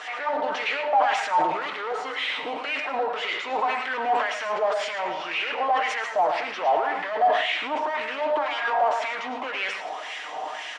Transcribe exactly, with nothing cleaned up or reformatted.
Fundo de Regulação do Rio Doce e tem como objetivo a implementação de ações de regularização fundiária urbana e o fomento à adequação de interesse